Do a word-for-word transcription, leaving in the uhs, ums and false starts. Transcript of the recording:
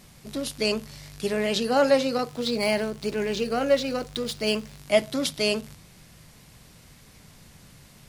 Tu sting, tiro le gigot, le gigot cusinero, tiro le gigot, le gigot tu sting, e tu sting.